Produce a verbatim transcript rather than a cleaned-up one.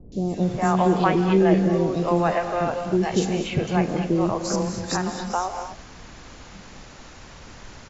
yeah, or find it like rude or whatever, like they should like let go of those kind of stuff.